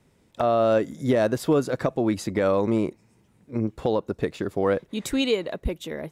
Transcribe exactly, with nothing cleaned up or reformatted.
Uh, yeah, this was a couple weeks ago. Let me pull up the picture for it. You tweeted a picture.